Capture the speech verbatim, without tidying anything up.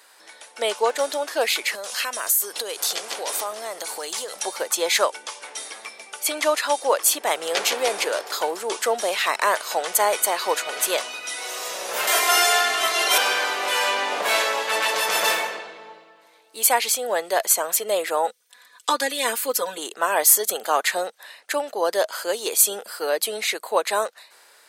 美国中东特使称，哈马斯对停火方案的回应不可接受。新州超过七百名志愿者投入中北海岸洪灾灾后重建。以下是新闻的详细内容。澳大利亚副总理马尔斯警告称，中国的核野心和军事扩张